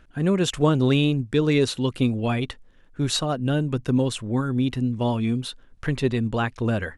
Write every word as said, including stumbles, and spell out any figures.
I noticed one lean, bilious-looking wight who sought none but the most worm-eaten volumes printed in black letter.